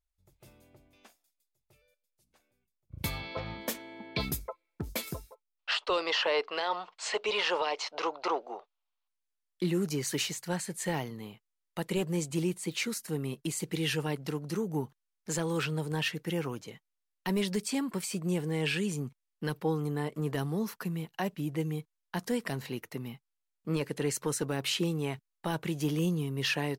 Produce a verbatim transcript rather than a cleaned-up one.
Что мешает нам сопереживать друг другу? Люди – существа социальные. Потребность делиться чувствами и сопереживать друг другу заложена в нашей природе. А между тем повседневная жизнь наполнена недомолвками, обидами, а то и конфликтами. Некоторые способы общения по определению мешают